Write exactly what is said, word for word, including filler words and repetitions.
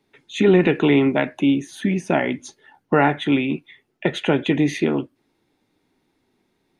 She later claimed that the suicides were actually extrajudicial.